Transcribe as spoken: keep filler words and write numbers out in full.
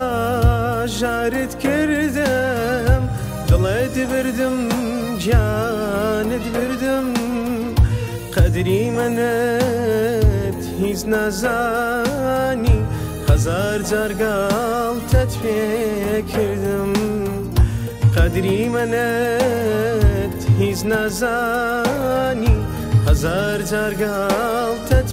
جارت کردم دڵێت بردم جانت بردم قەدری منت هیچ نازانی هەزار جار گاڵتەت پێ کردم قەدری منت هیچ نازانی هەزار جار گاڵتەت